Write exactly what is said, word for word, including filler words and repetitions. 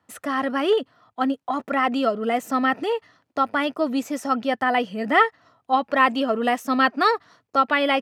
यस कारबाही अनि अपराधीहरूलाई समात्ने तपाईँको विशेषज्ञतालाई हेर्दा अपराधीहरूलाई समात्न तपाईँलाई